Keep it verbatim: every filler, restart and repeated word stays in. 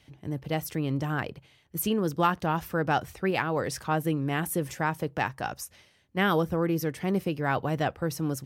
and the pedestrian died. The scene was blocked off for about three hours, causing massive traffic backups. Now, authorities are trying to figure out why that person was